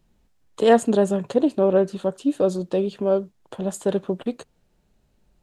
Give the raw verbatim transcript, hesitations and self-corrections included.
Die ersten drei Sachen kenne ich noch relativ aktiv, also denke ich mal, Palast der Republik.